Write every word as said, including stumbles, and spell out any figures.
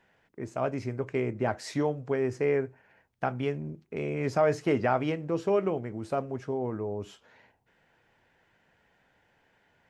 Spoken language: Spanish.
Estabas diciendo que de acción puede ser. También, eh, sabes que ya viendo solo, me gustan mucho los